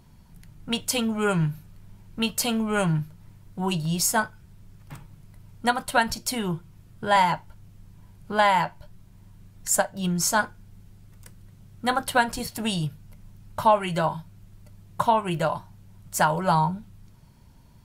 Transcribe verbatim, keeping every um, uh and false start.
meeting room, meeting room, 會議室。Number twenty-two, lab, lab, 實驗室。Number twenty-three, corridor, corridor, 走廊。